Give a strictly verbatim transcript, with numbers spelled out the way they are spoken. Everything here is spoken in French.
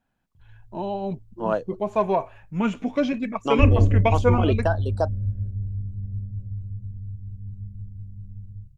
On ne Ouais. peut pas savoir. Moi, je- pourquoi j'ai dit Non, Barcelone? mais Parce que franchement, Barcelone, les, qua- les quatre